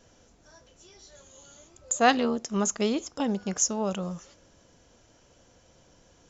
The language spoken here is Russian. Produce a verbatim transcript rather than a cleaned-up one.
салют в москве есть памятник суворову